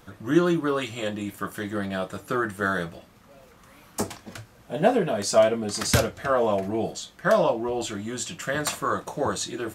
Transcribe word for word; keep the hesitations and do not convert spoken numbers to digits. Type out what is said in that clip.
Really, really handy for figuring out the third variable. Another nice item is a set of parallel rules. Parallel rules are used to transfer a course either